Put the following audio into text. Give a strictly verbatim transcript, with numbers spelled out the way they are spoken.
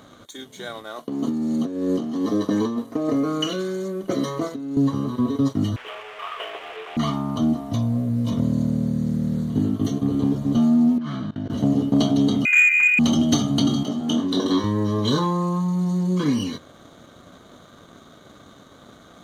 tube channel now.